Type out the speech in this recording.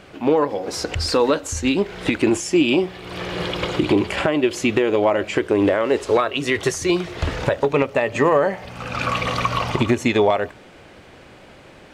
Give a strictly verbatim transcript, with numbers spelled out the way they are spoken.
more holes. So let's see if you can see. You can kind of see there the water trickling down. It's a lot easier to see. If I open up that drawer, you can see the water